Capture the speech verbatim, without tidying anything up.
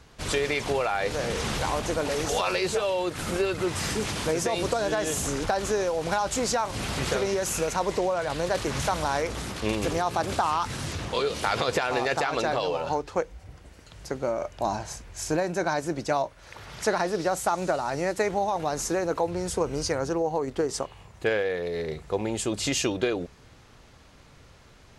追猎过来。对，然后这个雷兽，哇，雷兽这这雷兽不断的在死，但是我们看到巨象这边也死的差不多了，两边在顶上来，嗯，这边要反打。哦呦，打到家人家家门口了，往后退。这个哇，十链这个还是比较，这个还是比较伤的啦，因为这一波换完十链的工兵数很明显的是落后于对手。对，工兵数七十五对五。